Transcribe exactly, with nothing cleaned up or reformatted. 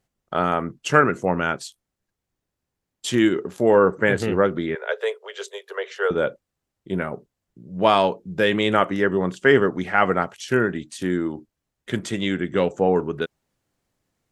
um, tournament formats to for fantasy mm-hmm. rugby. And I think we just need to make sure that, you know, while they may not be everyone's favorite, we have an opportunity to continue to go forward with this.